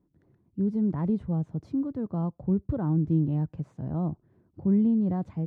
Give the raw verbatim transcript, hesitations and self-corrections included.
요즘 날이 좋아서 친구들과 골프 라운딩 예약했어요. 골린이라 잘